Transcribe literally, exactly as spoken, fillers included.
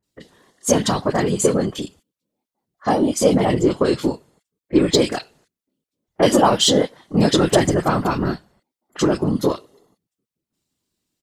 现场回答了一些问题，还有一些没来得及回复，比如这个 ：S 老师，你有什么赚钱的方法吗？除了工作。